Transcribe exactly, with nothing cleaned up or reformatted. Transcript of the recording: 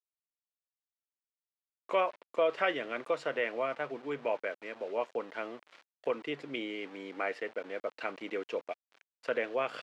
ก็ก็ถ้าอย่างงั้นก็แสดงว่าถ้าคุณอุ้ยบอกแบบเนี้ยบอกว่าคนทั้งคนที่มีมี mindset แบบเนี้ยแบบทำทีเดียวจบอะแสดงว่า